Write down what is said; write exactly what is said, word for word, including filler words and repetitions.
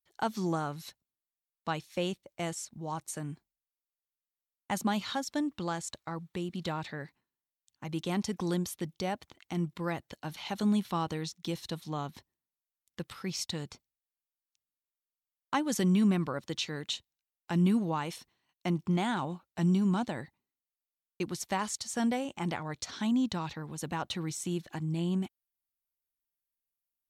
of Love by Faith S. Watson. As my husband blessed our baby daughter, I began to glimpse the depth and breadth of Heavenly Father's gift of love, the priesthood. I was a new member of the church, a new wife, and now a new mother. It was Fast Sunday, and our tiny daughter was about to receive a name